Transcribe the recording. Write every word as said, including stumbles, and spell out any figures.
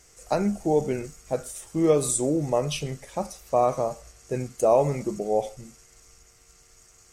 Ankurbeln hat früher so manchem Kartfahrer den Daumen gebrochen.